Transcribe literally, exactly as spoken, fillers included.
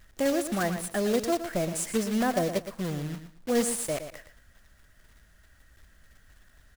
There was once a little prince whose mother, the queen, was sick.